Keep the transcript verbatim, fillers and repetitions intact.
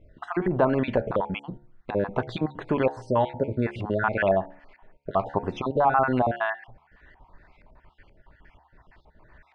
którymi danymi tak robi? Takimi, które są pewnie w miarę łatwo wyciągalne,